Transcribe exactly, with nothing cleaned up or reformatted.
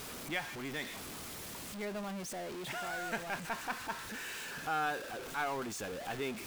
Yeah, what do you think? You're the one who said it. You should probably be the one. uh, I already said it. I think